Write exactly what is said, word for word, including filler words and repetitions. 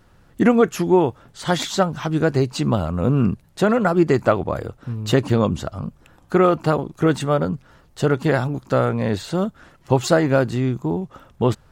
이런 거 주고 사실상 합의가 됐지만은 저는 합의됐다고 봐요. 음. 제 경험상. 그렇다고, 그렇지만은 저렇게 한국당에서 법사위 가지고 뭐